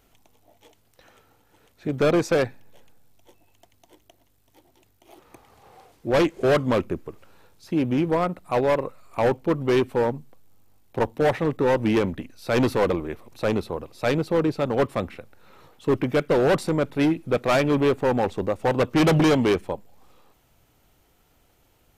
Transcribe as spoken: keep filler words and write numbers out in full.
See, there is a y odd multiple. See, we want our output waveform proportional to our V M T, sinusoidal waveform, sinusoidal. Sinusoid is an odd function. So, to get the odd symmetry, the triangle waveform also, the, for the P W M waveform,